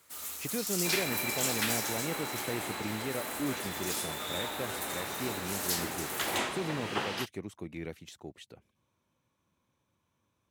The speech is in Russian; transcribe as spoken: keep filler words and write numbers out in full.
четвёртого ноября на телеканале «Моя планета» состоится премьера очень интересного проекта «Россия вне зоны действия», созданного при поддержке Русского географического общества.